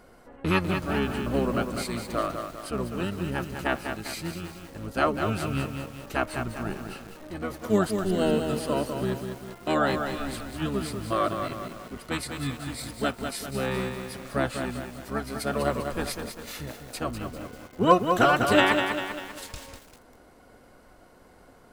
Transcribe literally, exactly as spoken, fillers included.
and the bridge and hold them at the same time. So to win, we have to capture the city, and without losing it, capture the bridge. And of course, pull all of this off with R I P's Realism Modding, which basically increases weapon sway, suppression. For instance, I don't have a pistol. Tell me about it. Whoop, contact!